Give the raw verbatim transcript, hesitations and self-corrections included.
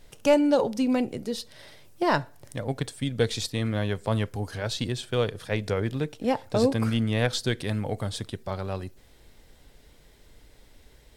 kende op die manier. Dus ja. Ja, ook het feedbacksysteem van je progressie is veel, vrij duidelijk. Ja, er zit een lineair stuk in, maar ook een stukje paralleliteit.